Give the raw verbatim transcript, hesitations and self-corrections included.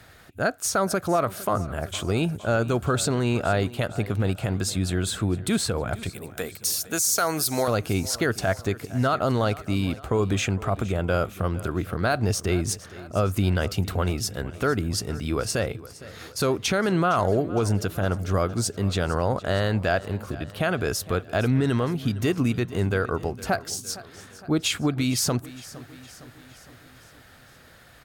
That sounds like a lot of fun, actually, uh, though personally I can't think of many Canvas users who would do so after getting baked. This sounds more like a scare tactic, not unlike the prohibition propaganda from the Reefer Madness days of the nineteen twenties and thirties in the U S A. So Chairman Mao wasn't a fan of drugs in general, and that included cannabis, but at a minimum he did leave it in their herbal texts, which would be something...